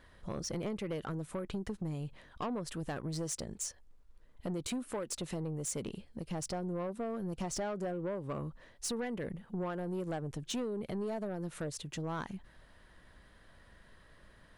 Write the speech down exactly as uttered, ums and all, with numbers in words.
and entered it on the fourteenth of May, almost without resistance. And the two forts defending the city, the Castel Nuovo and the Castel del Uovo, surrendered, one on the eleventh of June and the other on the first of July.